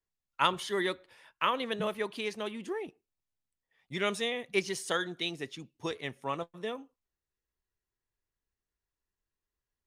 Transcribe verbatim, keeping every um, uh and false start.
I'm sure your I don't even know if your kids know you drink. You know what I'm saying? It's just certain things that you put in front of them.